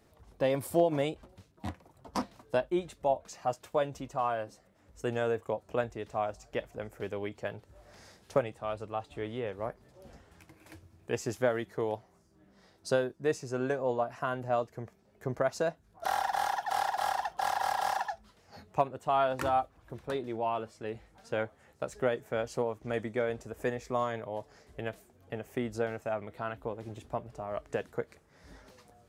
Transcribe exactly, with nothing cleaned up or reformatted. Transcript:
They inform me that each box has twenty tyres, so they know they've got plenty of tyres to get for them through the weekend. twenty tyres would last you a year, right? This is very cool. So this is a little like handheld comp compressor. Pump the tyres up completely wirelessly, so that's great for sort of maybe going to the finish line or in a in a feed zone. If they have a mechanical, they can just pump the tyre up dead quick.